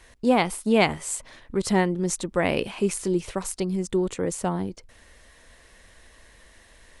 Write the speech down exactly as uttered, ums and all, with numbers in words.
"Yes, yes," returned Mister Bray, hastily thrusting his daughter aside.